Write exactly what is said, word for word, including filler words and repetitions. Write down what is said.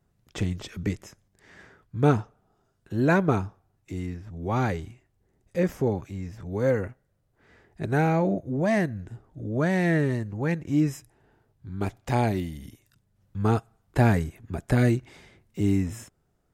change a bit. Ma, lama is why. Efo is where. And now when. When. When is matai. Matai. Matai is